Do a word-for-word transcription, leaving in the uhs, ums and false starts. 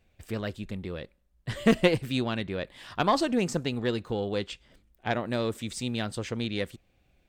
I feel like you can do it if you want to do it. I'm also doing something really cool, which I don't know if you've seen me on social media. If you,